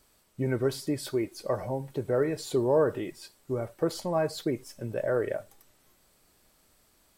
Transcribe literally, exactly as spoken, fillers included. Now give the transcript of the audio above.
University Suites are home to various sororities who have personalized suites in the area.